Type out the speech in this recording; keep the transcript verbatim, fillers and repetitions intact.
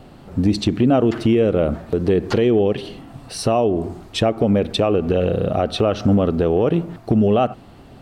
Disciplina rutieră de trei ori sau cea comercială de același număr de ori, cumulat